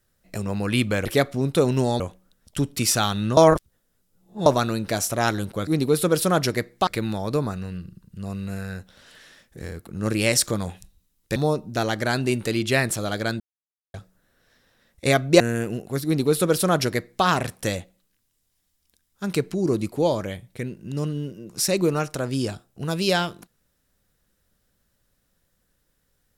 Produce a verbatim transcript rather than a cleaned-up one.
è un uomo libero, perché appunto è un uomo, tutti sanno, o vanno a incastrarlo in qualche... Quindi questo personaggio che pa che modo, ma non, non, eh, non riescono, dalla grande intelligenza, dalla grande... E abbiamo eh, quindi questo personaggio che parte anche puro di cuore, che non segue un'altra via, una via